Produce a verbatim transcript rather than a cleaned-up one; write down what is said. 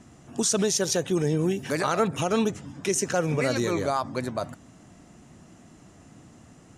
उस समय चर्चा क्यों नहीं हुई? आनंद फानन में कैसे कानून बना दिया गया? आप गजब बात